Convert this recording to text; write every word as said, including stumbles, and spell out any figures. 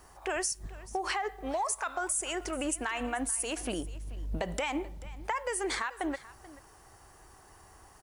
doctors who help most couples sail through these nine months safely. But then, that doesn't happen with